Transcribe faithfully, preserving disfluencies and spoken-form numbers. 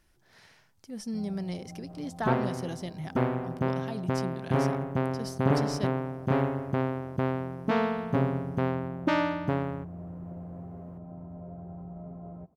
De var sådan, jamen, øh, skal vi ikke lige starte med at sætte os ind her? Og på har I lige ti minutter, altså. Så, så sæt.